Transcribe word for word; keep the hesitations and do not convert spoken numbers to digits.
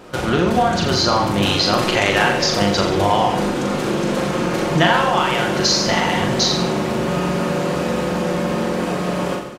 Blue ones were zombies. Okay, that explains a lot. Now I understand.